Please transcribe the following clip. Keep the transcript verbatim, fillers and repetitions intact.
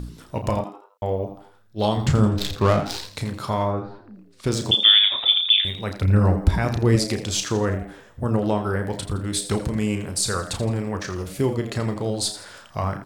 about how long-term stress can cause physical, like the neural pathways get destroyed. We're no longer able to produce dopamine and serotonin, which are the feel-good chemicals. Uh,